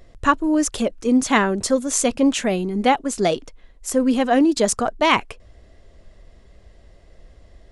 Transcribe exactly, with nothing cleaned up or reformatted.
Papa was kept in town till the second train, and that was late, so we have only just got back.